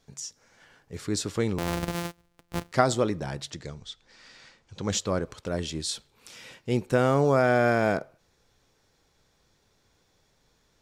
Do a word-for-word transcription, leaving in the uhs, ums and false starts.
Isso foi em casualidade, digamos. Tem uma história por trás disso. Então, uh...